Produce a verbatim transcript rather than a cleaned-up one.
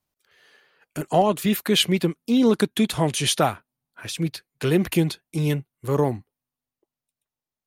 In âld wyfke smiet him ynlik it túthanntsje ta, hy smiet glimpkjend ien werom.